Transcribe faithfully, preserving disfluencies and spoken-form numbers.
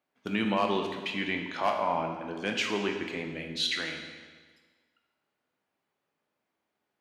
The new model of computing caught on and eventually became mainstream.